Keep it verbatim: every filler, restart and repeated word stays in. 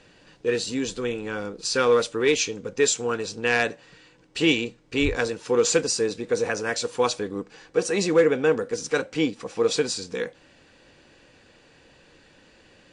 that is used doing uh, cellular respiration, but this one is N A D P, P as in photosynthesis, because it has an active phosphate group. But it's an easy way to remember because it's got a P for photosynthesis there.